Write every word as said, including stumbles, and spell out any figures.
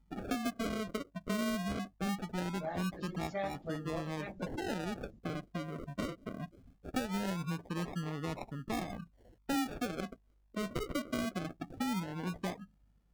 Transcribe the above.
traditional Western time.